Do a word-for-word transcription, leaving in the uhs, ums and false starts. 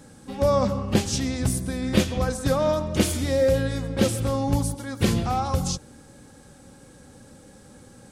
Чистые глазенки съели вместо устриц алч.